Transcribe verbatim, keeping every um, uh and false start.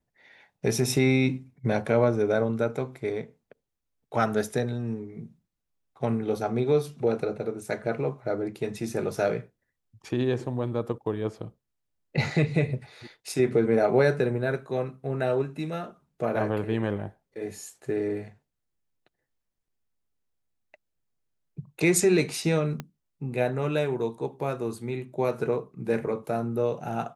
Ese sí, me acabas de dar un dato que cuando estén con los amigos voy a tratar de sacarlo para ver quién sí se lo sabe. Sí, es un buen dato curioso. Sí, pues mira, voy a terminar con una última A para ver, que, dímela. este, ¿qué selección ganó la Eurocopa dos mil cuatro derrotando a